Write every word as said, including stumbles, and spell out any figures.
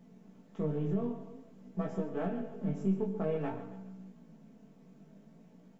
chorizo, masoor dal and seafood paella.